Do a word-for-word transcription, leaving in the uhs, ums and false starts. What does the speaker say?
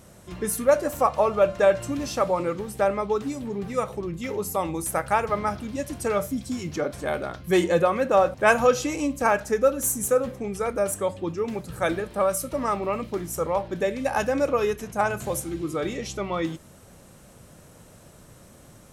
به صورت فعال و در طول شبانه روز در مبادی ورودی و خروجی استان مستقر و محدودیت ترافیکی ایجاد کردند. وی ادامه داد در حاشیه این طرح تعداد سیصد و پانزده دستگاه خودرو متخلف توسط ماموران پلیس راه به دلیل عدم رعایت طرح فاصله گذاری اجتماعی